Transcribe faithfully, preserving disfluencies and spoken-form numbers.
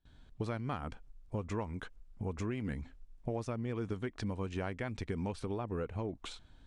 Was I mad, or drunk, or dreaming, or was I merely the victim of a gigantic and most elaborate hoax?